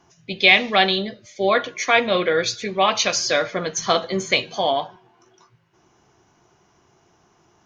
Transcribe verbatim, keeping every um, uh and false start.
began running Ford Trimotors to Rochester from its hub in Saint Paul.